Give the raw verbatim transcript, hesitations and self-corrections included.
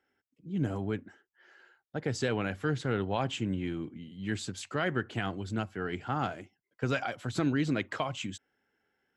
you know, when, like I said, when I first started watching you, your subscriber count was not very high because I, I for some reason I caught you